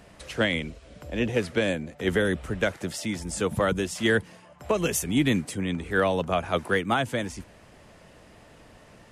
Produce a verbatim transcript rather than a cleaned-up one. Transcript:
train, and it has been a very productive season so far this year. But listen, you didn't tune in to hear all about how great my fantasy